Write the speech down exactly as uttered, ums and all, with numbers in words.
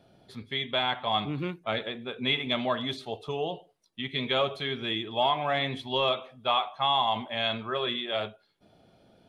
some feedback on mm-hmm. uh, needing a more useful tool, you can go to the long range look dot com and really uh,